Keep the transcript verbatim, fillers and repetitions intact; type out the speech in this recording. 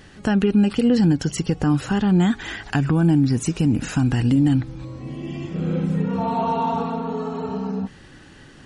Tambirina kely aloha izany ataontsika tamin'ny farany a alohana nozatsika ny fandalinana.